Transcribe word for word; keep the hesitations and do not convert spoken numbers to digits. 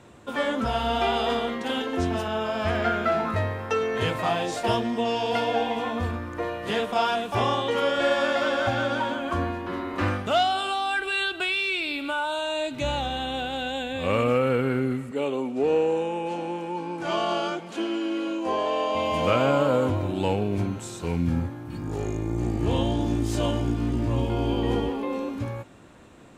Mountain time. If I stumble, if I falter, the Lord will be my guide. I've got a walk, got to walk that lonesome road. Lonesome